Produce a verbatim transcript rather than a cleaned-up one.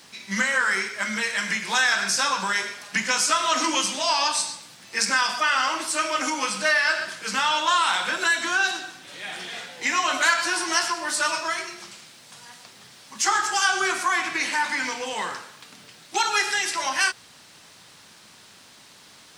marry and, and be glad and celebrate because someone who was lost is now found. Someone who was dead is now alive. Isn't that good? Yeah. You know, in baptism, that's what we're celebrating. Well, church, why are we afraid to be happy in the Lord? What do we think is going to happen?